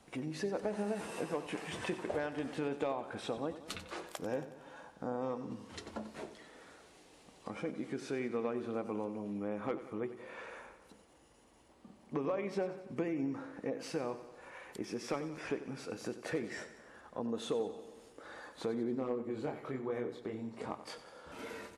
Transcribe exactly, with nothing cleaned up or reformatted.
Can you see that better there? If I just tip it round into the darker side, there. Um, I think you can see the laser level along there, hopefully. The laser beam itself is the same thickness as the teeth on the saw, so you know exactly where it's being cut.